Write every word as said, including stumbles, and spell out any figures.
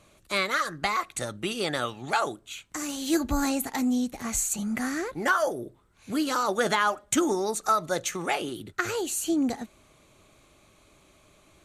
And I'm back to being a roach. Uh, you boys uh, need a singer? No, we are without tools of the trade. I sing